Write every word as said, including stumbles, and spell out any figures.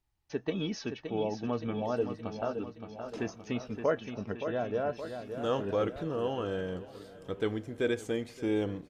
Você tem isso, você tipo, tem isso, algumas memórias do passado? Você se importa de compartilhar, aliás? Não, claro que não. É até muito interessante você